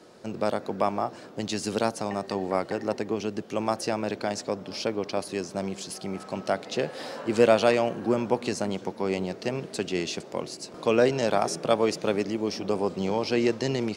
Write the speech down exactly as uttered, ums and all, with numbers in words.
Barack Obama będzie zwracał na to uwagę, dlatego że dyplomacja amerykańska od dłuższego czasu jest z nami wszystkimi w kontakcie i wyrażają głębokie zaniepokojenie tym, co dzieje się w Polsce. Kolejny raz Prawo i Sprawiedliwość udowodniło, że jedynym ich